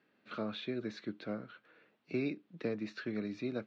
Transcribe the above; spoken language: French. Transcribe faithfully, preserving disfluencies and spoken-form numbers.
franchir des sculpteurs et d'industrialiser la